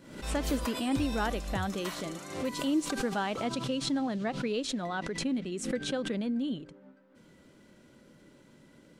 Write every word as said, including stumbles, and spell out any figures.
such as the Andy Roddick Foundation, which aims to provide educational and recreational opportunities for children in need.